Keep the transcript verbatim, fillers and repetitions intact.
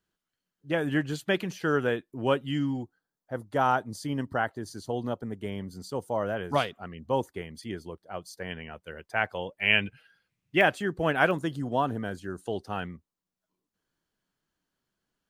Yeah, you're just making sure that what you have got and seen in practice is holding up in the games. And so far that is right. I mean, both games, he has looked outstanding out there at tackle. And yeah, to your point, I don't think you want him as your full-time